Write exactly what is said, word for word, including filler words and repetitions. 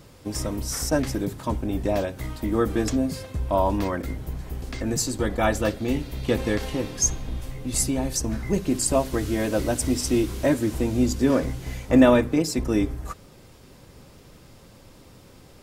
some sensitive company data to your business all morning. And this is where guys like me get their kicks. You see, I have some wicked software here that lets me see everything he's doing. And now I basically